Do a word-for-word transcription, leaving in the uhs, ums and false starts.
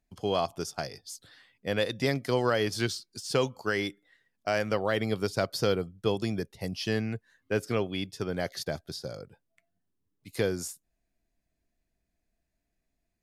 pull off this heist. And uh, Dan Gilroy is just so great uh, in the writing of this episode of building the tension that's going to lead to the next episode. Because